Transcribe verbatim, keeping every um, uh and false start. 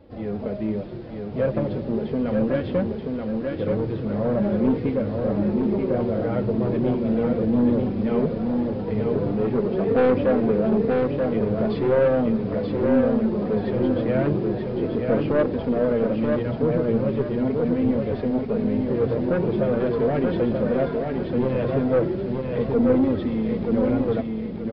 y educativa. Y ahora estamos en Fundación La Muralla, que realmente es una obra magnífica, una obra magnífica, acá con más de mil quinientos niños y niños, donde ellos los apoyan, les dan apoyo, educación, educación, protección social, social. Por suerte es una obra que también tiene apoyo, que nosotros tiene un convenio que hacemos con el Ministerio de Transporte, ya desde hace varios años atrás, se viene haciendo convenios y colaborando la